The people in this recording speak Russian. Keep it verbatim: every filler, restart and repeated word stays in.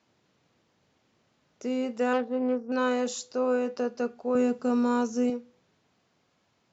ты даже не знаешь что это такое камазы